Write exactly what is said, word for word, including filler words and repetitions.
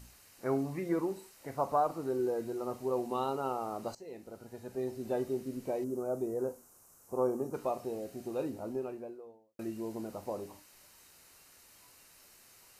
è un virus che fa parte del, della natura umana da sempre, perché se pensi già ai tempi di Caino e Abele, probabilmente parte tutto da lì, almeno a livello religioso metaforico.